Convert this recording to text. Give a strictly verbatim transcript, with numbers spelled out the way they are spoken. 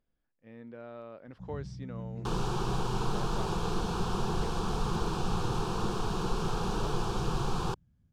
and uh, and of course, you know.